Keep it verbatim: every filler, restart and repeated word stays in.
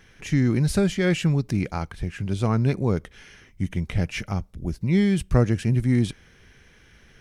To, in association with the Architecture and Design Network, you can catch up with news, projects, interviews,